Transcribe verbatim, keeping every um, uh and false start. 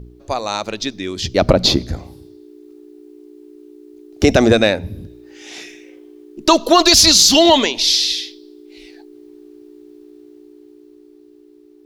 a palavra de Deus e a praticam. Quem está me entendendo? Então, quando esses homens